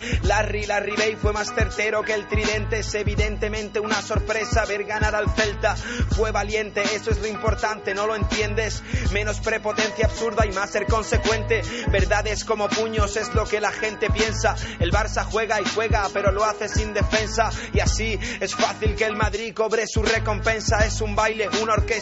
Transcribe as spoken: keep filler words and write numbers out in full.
Larry, Larry Bay fue más certero que el tridente. Es evidentemente una sorpresa ver ganar al Celta. Fue valiente, eso es lo importante, ¿no lo entiendes? Menos prepotencia absurda y más ser consecuente. Verdades como puños es lo que la gente piensa. El Barça juega y juega, pero lo hace sin defensa. Y así es fácil que el Madrid cobre su recompensa. Es un baile, una orquesta.